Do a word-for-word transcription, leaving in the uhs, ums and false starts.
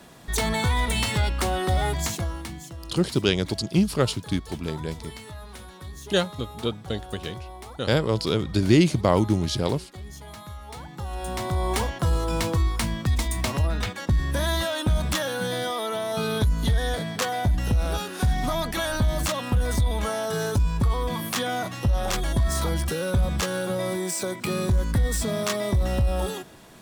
terug te brengen tot een infrastructuurprobleem, denk ik. Ja, dat, dat ben ik met je eens. Ja. Hè, want uh, de wegenbouw doen we zelf.